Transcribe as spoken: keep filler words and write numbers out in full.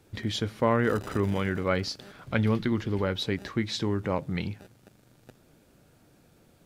to Safari or Chrome on your device, and you want to go to the website tweakstore dot me.